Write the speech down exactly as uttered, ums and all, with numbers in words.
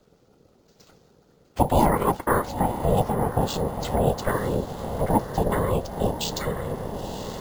The bill had gone through legal revision three times, but denied each time.